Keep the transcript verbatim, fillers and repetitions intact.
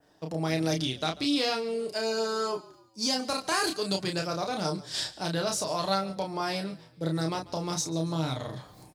pemain lagi. Tapi yang uh, yang tertarik untuk pindah ke Tottenham adalah seorang pemain bernama Thomas Lemar.